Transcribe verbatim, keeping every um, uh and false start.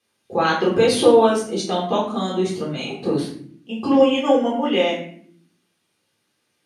Quatro pessoas estão tocando instrumentos, incluindo uma mulher.